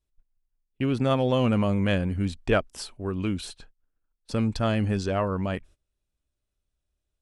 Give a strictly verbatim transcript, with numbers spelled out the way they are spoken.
He was not alone among men whose depths were loosed. Sometime his hour might